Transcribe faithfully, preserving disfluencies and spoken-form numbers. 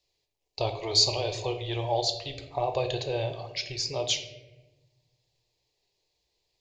Da größere Erfolg jedoch ausblieb, arbeitete er anschließend als